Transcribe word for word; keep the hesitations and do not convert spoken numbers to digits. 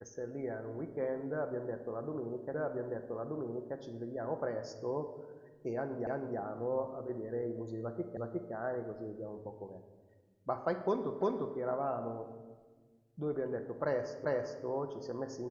essere lì a un weekend, abbiamo detto la domenica, abbiamo detto la domenica ci svegliamo presto e andiamo a vedere i musei vaticani, così vediamo un po' com'è. Ma fai conto, conto che eravamo, noi abbiamo detto presto, presto, ci siamo messi in